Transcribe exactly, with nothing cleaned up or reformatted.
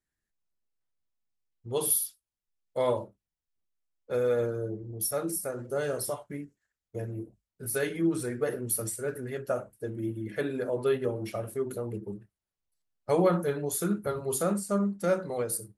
بص. اه. آه، المسلسل ده يا صاحبي، يعني زيه زي باقي المسلسلات اللي هي بتاعت بيحل قضية ومش عارف ايه والكلام ده كله. هو المسل... المسلسل ثلاث مواسم.